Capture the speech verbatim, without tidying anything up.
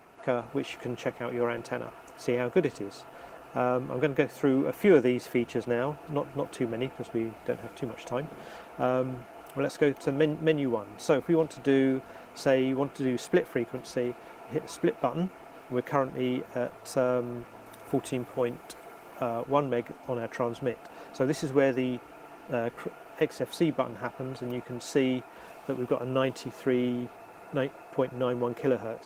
uh, which you can check out your antenna, see how good it is. Um, I'm going to go through a few of these features now, not, not too many because we don't have too much time. Um, well, let's go to men menu one. So if we want to do, say you want to do split frequency, hit the split button. We're currently at um, fourteen point one meg on our transmit. So this is where the uh, X F C button happens, and you can see that we've got a ninety-three point nine one kilohertz.